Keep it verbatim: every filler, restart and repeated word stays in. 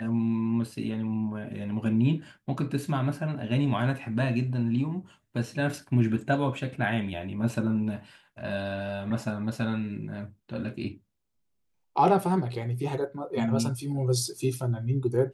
مس- يعني م- يعني مغنيين ممكن تسمع مثلا اغاني معينه تحبها جدا ليهم، بس تلاقي نفسك مش بتتابعه بشكل عام. يعني مثلا آه مثلا مثلا آه، تقول لك ايه. انا فاهمك، يعني في حاجات م- يعني مثلا في ممثل، في فنانين جداد